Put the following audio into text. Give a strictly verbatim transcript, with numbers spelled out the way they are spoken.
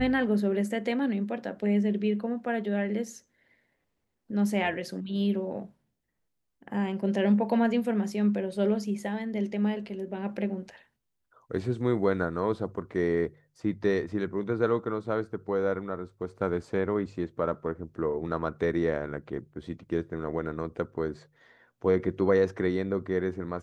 saben algo sobre este tema, no importa, puede servir como para ayudarles, no sé, a resumir o a encontrar un poco más de información, pero solo si saben del tema del que les van a preguntar. Eso es muy buena, ¿no? O sea, porque si te, si le preguntas de algo que no sabes, te puede dar una respuesta de cero y si es para, por ejemplo, una materia en la que, pues, si te quieres tener una buena nota, pues puede que tú vayas creyendo que eres el más